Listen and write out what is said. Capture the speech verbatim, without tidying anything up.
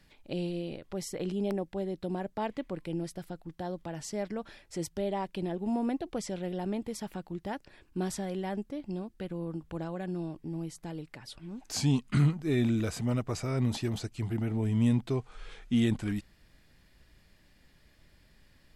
eh, pues el I N E no puede tomar parte porque no está facultado para hacerlo. Se espera que en algún momento pues se reglamente esa facultad más adelante, ¿no? Pero por ahora no, no es tal el caso, ¿no? Sí, eh, la semana pasada anunciamos aquí en Primer Movimiento y entrevistamos